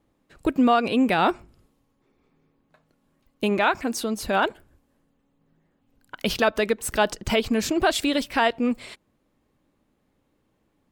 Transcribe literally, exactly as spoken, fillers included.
Guten Morgen, Inga. Inga, kannst du uns hören? Ich glaube, da gibt es gerade technisch ein paar Schwierigkeiten.